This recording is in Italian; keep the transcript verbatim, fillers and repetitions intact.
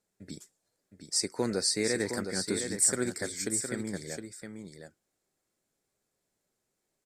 B. Seconda serie del campionato svizzero di calcio femminile.